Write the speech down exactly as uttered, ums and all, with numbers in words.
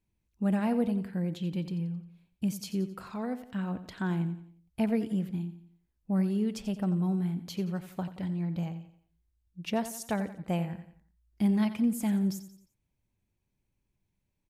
What I would encourage you to do is to carve out time every evening where you take a moment to reflect on your day. Just start there. And that can sound